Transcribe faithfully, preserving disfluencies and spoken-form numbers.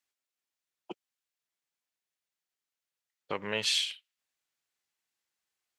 طب ماشي.